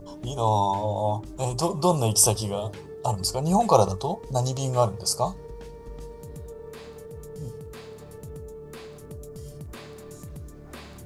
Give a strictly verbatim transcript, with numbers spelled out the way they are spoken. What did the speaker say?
いやー、え、ど、どんな行き先があるんですか？日本からだと何便があるんですか？